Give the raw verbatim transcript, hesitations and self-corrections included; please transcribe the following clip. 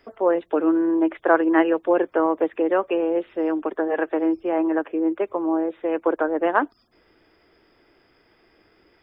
pues por un extraordinario puerto pesquero que es eh, un puerto de referencia en el occidente como es eh, Puerto de Vega.